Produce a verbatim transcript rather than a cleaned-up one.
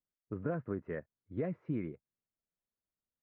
Здравствуйте, я Сири.